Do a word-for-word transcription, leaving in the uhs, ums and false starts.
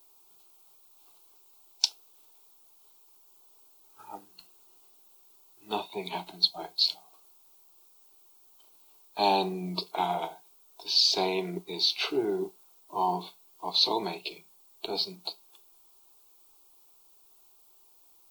um, nothing happens by itself. And uh, the same is true of, of soul making. It doesn't